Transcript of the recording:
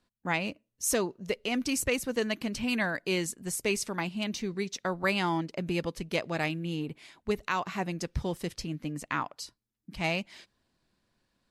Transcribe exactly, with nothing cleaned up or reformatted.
right? So the empty space within the container is the space for my hand to reach around and be able to get what I need without having to pull fifteen things out. Okay.